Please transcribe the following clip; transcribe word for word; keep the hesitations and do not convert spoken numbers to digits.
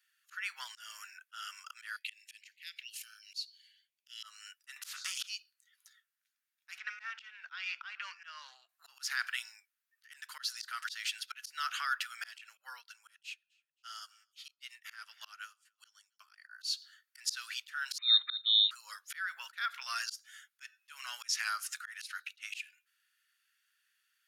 pretty well-known um, American venture capital firms. Um, and so they, he, I can imagine, I, I don't know what was happening in the course of these conversations, but it's not hard to imagine a world in which um, he didn't have a lot of willing buyers. And so he turns to people who are very well capitalized, but don't always have the greatest reputation.